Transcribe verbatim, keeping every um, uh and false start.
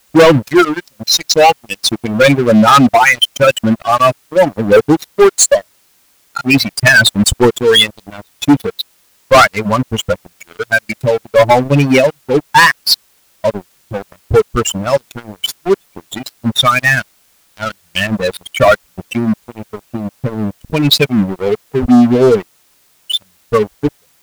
twelve jurors and six alternates who can render a non-biased judgment on a former local sports star. Crazy task in sports-oriented Massachusetts. Friday, one prospective juror had to be told to go home when he yelled, "Go Pats!" Others were told by court personnel to turn their sports jerseys inside out. Aaron Hernandez is charged with the June twenty thirteen killing twenty-seven-year-old Cody Roy. Some pro football